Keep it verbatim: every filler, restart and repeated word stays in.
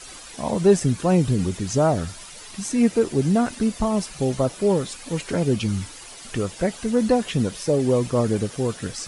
All this inflamed him with desire to see if it would not be possible by force or stratagem to effect the reduction of so well guarded a fortress.